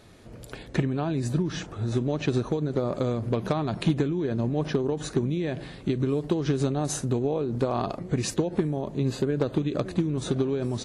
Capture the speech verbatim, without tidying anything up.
kriminalnih združb z območja Zahodnega Balkana, ki deluje na območju Evropske unije, je bilo to že za nas dovolj, da pristopimo in seveda tudi aktivno sodelujemo